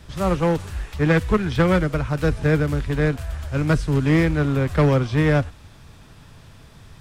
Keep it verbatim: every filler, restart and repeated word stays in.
نرجع إلى كل جوانب الحدث هذا من خلال المسؤولين الكورجية.